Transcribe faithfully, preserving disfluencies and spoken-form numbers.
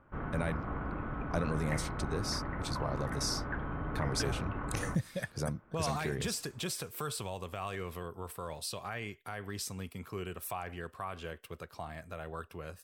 And I I don't know the answer to this, which is why I love this conversation. Because I'm, well, I'm curious. I, just, just to, first of all, the value of a referral. So I, I recently concluded a five year project with a client that I worked with.